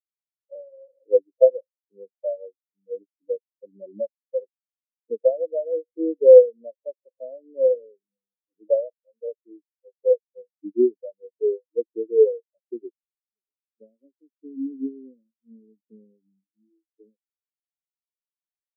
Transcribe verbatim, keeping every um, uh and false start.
وظیفه ده چې په هغه مورد کې باید خپل معلومات ورکړي. نو په هغه باره کې د مرکز څخه هم هدایت همداسې په ویډیو باندې چې لږ ډېرې تنقید وکړي. د هغه څه چې موږ